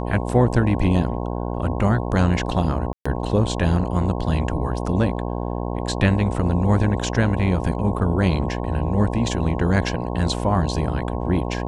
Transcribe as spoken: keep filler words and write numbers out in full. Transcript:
At four thirty p m, a dark brownish cloud appeared close down on the plain towards the lake, extending from the northern extremity of the Oquirrh Range in a northeasterly direction as far as the eye could reach.